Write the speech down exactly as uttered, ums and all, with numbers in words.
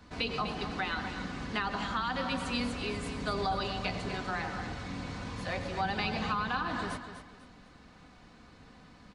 feet off the ground. Now the harder this is, is the lower you get to the ground. So if you want to make it harder, just